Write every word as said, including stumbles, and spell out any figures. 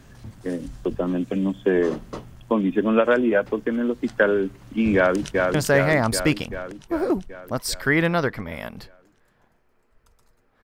que totalmente no se condice con la realidad, porque en el hospital Ingavi, Gavi, Gavi, say, hey, I'm Gavi, speaking. Gavi, Gavi, Gavi, Let's Gavi, create another command.